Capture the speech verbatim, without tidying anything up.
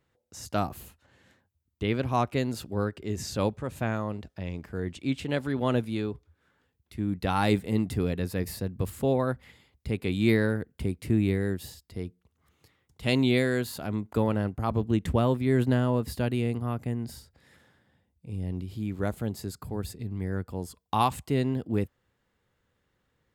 stuff. David Hawkins' work is so profound. I encourage each and every one of you to dive into it. As I've said before, take a year, take two years, take ten years. I'm going on probably twelve years now of studying Hawkins. And he references Course in Miracles often with